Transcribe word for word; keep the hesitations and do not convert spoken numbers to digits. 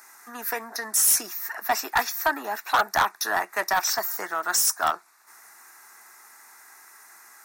ni fynd yn syth, felly aethon ni ar plant adre gyda'r llythyr o'r ysgol.